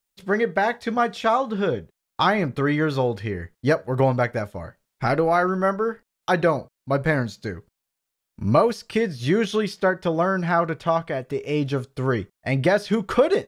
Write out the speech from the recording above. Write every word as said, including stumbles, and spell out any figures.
Let's bring it back to my childhood. I am three years old here. Yep, we're going back that far. How do I remember? I don't. My parents do. Most kids usually start to learn how to talk at the age of three. And guess who couldn't?